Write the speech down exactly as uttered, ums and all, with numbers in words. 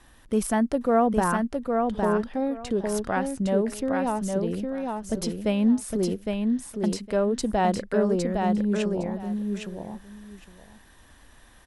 They sent the girl they back, sent the girl told back, her to express, her no, to curiosity, no curiosity, but to feign sleep, to feign sleep and to go to bed, to earlier, go to bed than, earlier than usual.